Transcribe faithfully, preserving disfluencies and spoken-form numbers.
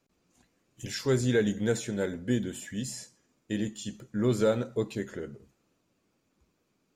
Il choisit la Ligue nationale B de Suisse et l'équipe Lausanne Hockey Club.